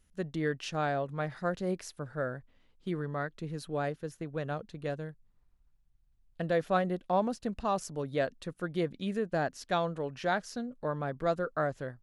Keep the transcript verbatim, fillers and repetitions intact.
"The dear child, my heart aches for her," he remarked to his wife as they went out together. "And I find it almost impossible yet to forgive either that scoundrel Jackson or my brother Arthur."